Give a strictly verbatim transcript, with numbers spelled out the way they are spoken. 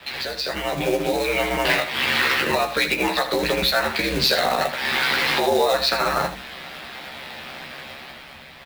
At sa mga bumubuo ng mga, mga pwedeng makatulong sa akin sa O W A, sa